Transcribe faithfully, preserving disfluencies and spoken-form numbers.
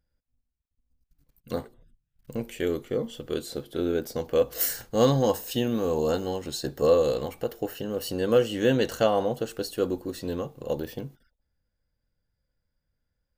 Non. Ok, ok, ça peut être, ça peut être sympa. Non, non, un film, euh, ouais, non, je sais pas. euh, Non, je suis pas trop film au cinéma, j'y vais, mais très rarement. Toi, je sais pas si tu vas beaucoup au cinéma, voir des films.